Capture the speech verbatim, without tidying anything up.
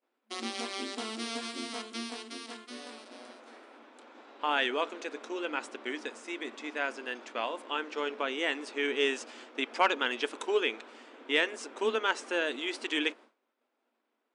Hi, welcome to the Cooler Master booth at C eBIT two thousand twelve. I'm joined by Jens, who is the product manager for cooling. Jens, Cooler Master used to do liquid